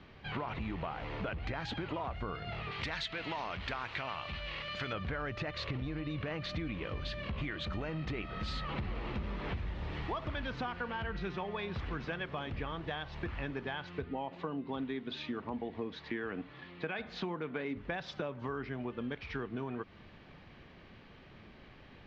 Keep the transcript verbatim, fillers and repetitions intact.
Brought to you by the Daspit Law Firm, daspit law dot com. From the Veritex Community Bank Studios, here's Glenn Davis. Welcome into Soccer Matters, as always, presented by John Daspit and the Daspit Law Firm. Glenn Davis, your humble host here. And tonight's sort of a best of version with a mixture of new and